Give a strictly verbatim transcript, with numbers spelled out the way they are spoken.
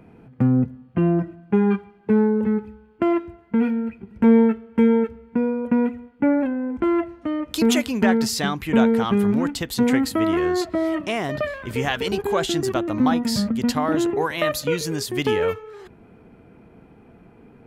Keep checking back to Soundpure dot com for more tips and tricks videos. And if you have any questions about the mics, guitars, or amps used in this video,